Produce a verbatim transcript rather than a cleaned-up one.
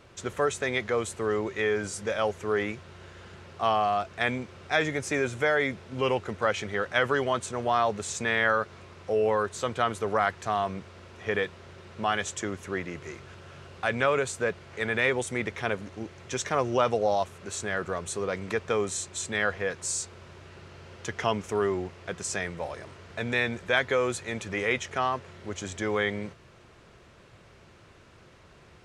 So the first thing it goes through is the L three. Uh, and as you can see, there's very little compression here. Every once in a while, the snare or sometimes the rack tom hit it minus two, three D B. I noticed that it enables me to kind of just kind of level off the snare drum so that I can get those snare hits to come through at the same volume. And then that goes into the H comp, which is doing